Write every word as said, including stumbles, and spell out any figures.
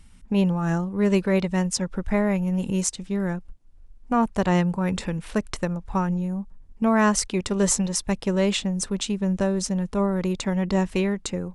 Meanwhile, really great events are preparing in the east of Europe. Not that I am going to inflict them upon you, nor ask you to listen to speculations which even those in authority turn a deaf ear to.